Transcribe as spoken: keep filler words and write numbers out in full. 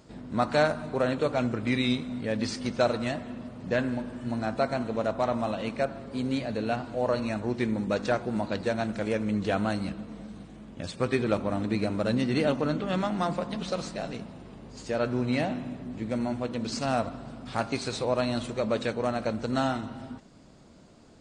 Maka Quran itu akan berdiri ya di sekitarnya dan mengatakan kepada para malaikat, ini adalah orang yang rutin membacaku, maka jangan kalian menjamahnya. Ya, seperti itulah kurang lebih gambarannya. Jadi Al-Quran itu memang manfaatnya besar sekali. Secara dunia juga manfaatnya besar. Hati seseorang yang suka baca Quran akan tenang.